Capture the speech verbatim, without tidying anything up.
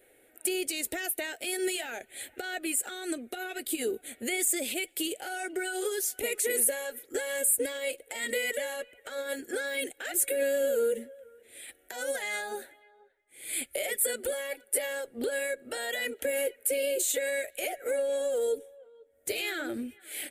D J's passed out in the yard, Bobby's on the barbecue, this a hickey or bruise. Pictures of last night ended up online, I'm screwed. Oh well, it's a blacked out blur, but I'm pretty sure it ruled. Damn,